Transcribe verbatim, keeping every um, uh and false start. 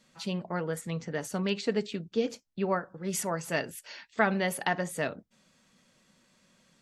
watching or listening to this. So make sure that you get your resources from this episode.